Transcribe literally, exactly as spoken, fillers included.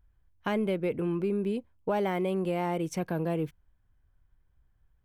hande be ɗum bimbi wala nange yari caka ngari